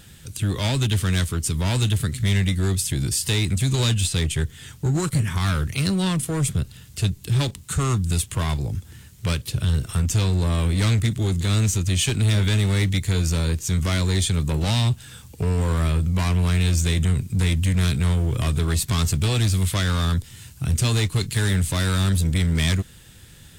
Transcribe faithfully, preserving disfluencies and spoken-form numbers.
through all the different efforts of all the different community groups, through the state and through the legislature, we're working hard, and law enforcement, to help curb this problem. But uh, until uh, young people with guns that they shouldn't have anyway because uh, it's in violation of the law, or uh, the bottom line is they don't they do not know uh, the responsibilities of a firearm, until they quit carrying firearms and being mad